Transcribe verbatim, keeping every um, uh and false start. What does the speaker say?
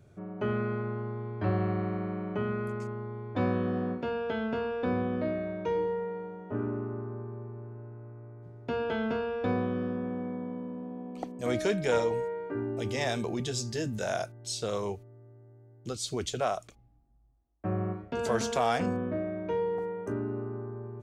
Now we could go again, but we just did that. So let's switch it up. The first time,